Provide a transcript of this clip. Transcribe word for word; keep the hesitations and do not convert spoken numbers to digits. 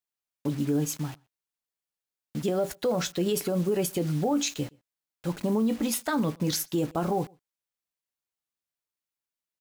– удивилась мать. «Дело в том, что если он вырастет в бочке, то к нему не пристанут мирские пороки.